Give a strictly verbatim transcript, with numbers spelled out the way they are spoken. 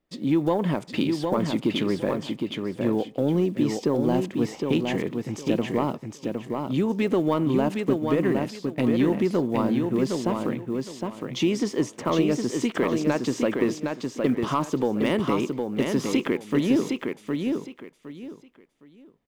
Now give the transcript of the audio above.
You won't have peace once you get your revenge. You get your revenge. You will only be still left with hatred instead of love. Instead of love, you will be the one left with bitterness, and you'll be the one who is suffering. Who is suffering? Jesus is telling us a secret. It's not just like this impossible mandate. It's a secret for you. Secret for you. Secret for you.